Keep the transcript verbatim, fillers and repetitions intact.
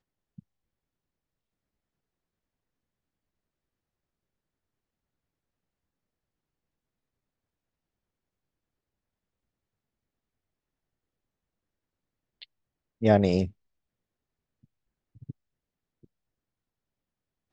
يعني ايه؟